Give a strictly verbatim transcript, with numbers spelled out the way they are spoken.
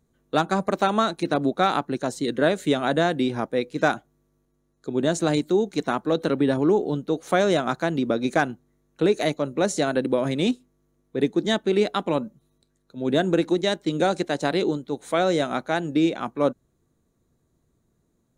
Langkah pertama, kita buka aplikasi Drive yang ada di H P kita. Kemudian setelah itu, kita upload terlebih dahulu untuk file yang akan dibagikan. Klik icon plus yang ada di bawah ini. Berikutnya pilih upload. Kemudian berikutnya tinggal kita cari untuk file yang akan di-upload.